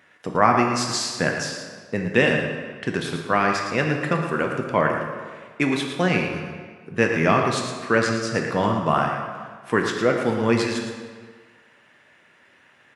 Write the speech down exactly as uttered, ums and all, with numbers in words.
throbbing suspense, and then, to the surprise and the comfort of the party, it was plain that the august presence had gone by, for its dreadful noises